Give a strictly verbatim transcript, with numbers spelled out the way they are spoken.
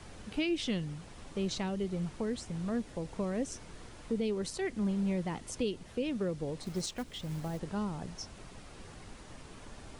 Vacation!" they shouted in hoarse and mirthful chorus, for they were certainly near that state favorable to destruction by the gods.